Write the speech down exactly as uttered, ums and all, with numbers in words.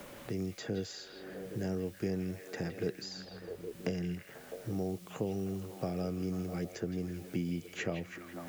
linctus, neurobion tablets, and mecobalamin vitamin B twelve.